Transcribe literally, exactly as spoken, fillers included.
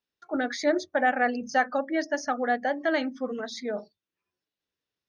connexions per a realitzar còpies de seguretat de la informació.